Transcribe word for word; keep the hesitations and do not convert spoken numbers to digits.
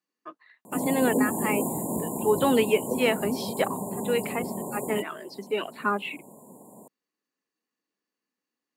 发现那个男孩的着重的眼界很小，他就会开始发现两人之间有差距。